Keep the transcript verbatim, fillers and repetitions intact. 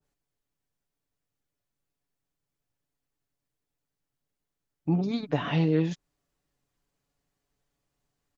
Oui, bah, euh,